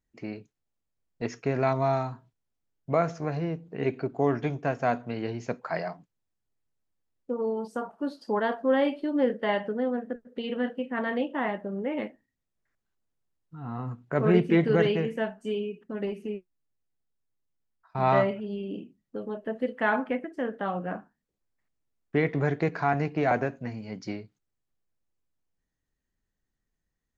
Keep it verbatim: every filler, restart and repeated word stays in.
थी। इसके अलावा बस वही एक कोल्ड ड्रिंक था साथ में, यही सब खाया हूँ। तो सब कुछ थोड़ा थोड़ा ही क्यों मिलता है तुम्हें? मतलब पेट भर के खाना नहीं खाया तुमने? हाँ, कभी थोड़ी सी पेट भर तुरई के। की सब्जी, थोड़ी सी हाँ, दही, तो मतलब फिर काम कैसे चलता होगा? पेट भर के खाने की आदत नहीं है जी।